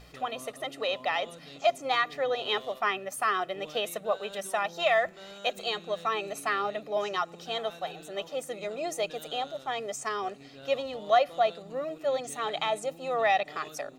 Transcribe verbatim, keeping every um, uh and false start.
twenty-six inch waveguides, it's naturally amplifying the sound. In the case of what we just saw here, it's amplifying the sound and blowing out the candle flames. In the case of your music, it's amplifying the sound, giving you lifelike, room-filling sound as if you were at a concert.